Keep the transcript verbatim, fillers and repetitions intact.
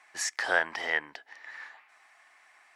content